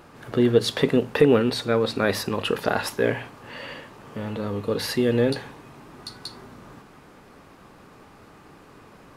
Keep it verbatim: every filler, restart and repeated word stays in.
I believe it's Penguin, so that was nice and ultra fast there. And uh, we go to C N N.